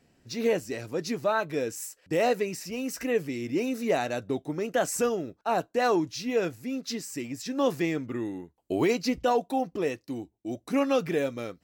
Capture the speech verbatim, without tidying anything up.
de reserva de vagas devem se inscrever e enviar a documentação até o dia vinte e seis de novembro. O edital completo, o cronograma